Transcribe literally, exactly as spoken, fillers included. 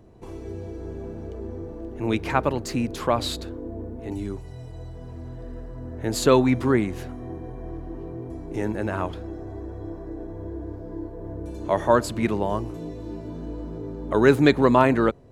And we, capital T, trust in you. And so we breathe in and out. Our hearts beat along, a rhythmic reminder of